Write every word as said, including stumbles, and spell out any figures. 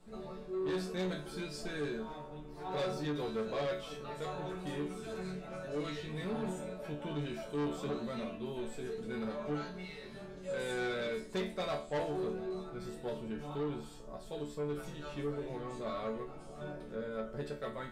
Esse tema precisa ser trazido ao debate, até porque hoje nenhum futuro gestor, seja governador, seja presidente da República, é, tem que estar na pauta desses próximos gestores a solução definitiva do problema da água, é, para a gente acabar